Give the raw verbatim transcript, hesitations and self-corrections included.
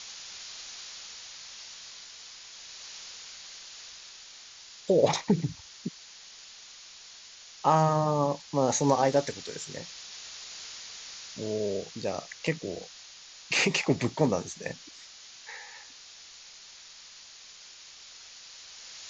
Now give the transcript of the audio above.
ほう。ああ、まあ、その間ってことですね。おー、じゃあ、結構、け結構ぶっ込んだんですね。